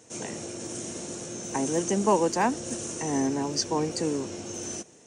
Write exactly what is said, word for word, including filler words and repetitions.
I lived in Bogota, and I was going to